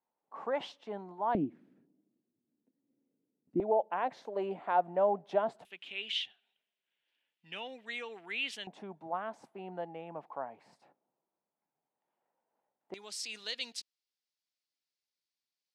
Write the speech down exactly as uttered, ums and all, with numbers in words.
Christian life, they will actually have no justification, no real reason to blaspheme the name of Christ. They will see living